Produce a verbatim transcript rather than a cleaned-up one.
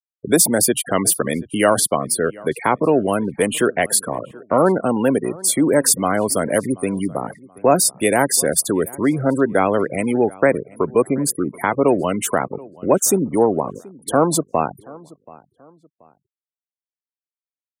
This message comes from N P R sponsor, the Capital One Venture X card. Earn unlimited two X miles on everything you buy. Plus, get access to a three hundred dollars annual credit for bookings through Capital One Travel. What's in your wallet? Terms apply.